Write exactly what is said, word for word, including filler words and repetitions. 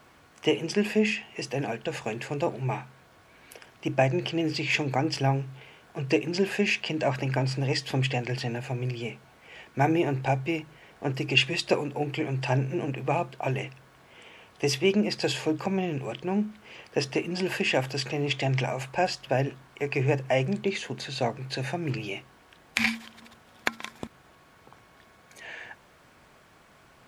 Der Inselfisch ist ein alter Freund von der Oma. Die beiden kennen sich schon ganz lang und der Inselfisch kennt auch den ganzen Rest vom Sterndl seiner Familie. Mami und Papi und die Geschwister und Onkel und Tanten und überhaupt alle. Deswegen ist das vollkommen in Ordnung, dass der Inselfisch auf das kleine Sterndl aufpasst, weil er gehört eigentlich sozusagen zur Familie.